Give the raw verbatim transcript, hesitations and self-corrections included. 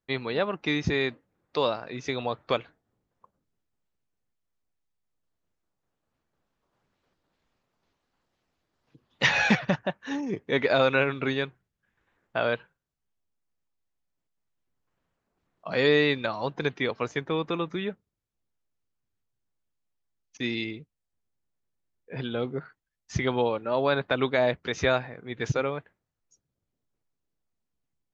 Mismo, ya porque dice toda, dice como actual. A donar un riñón. A ver. Oye, no, un treinta y dos por ciento votó lo tuyo. Sí, es loco. Así como, no, bueno, esta Luca es preciada, es mi tesoro, bueno.